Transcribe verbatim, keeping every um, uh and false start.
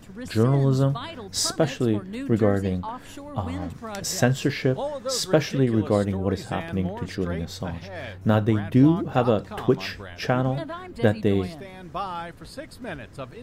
journalism, especially regarding um, censorship, especially regarding what is happening to Julian Assange. Now, they do have a Twitch channel that they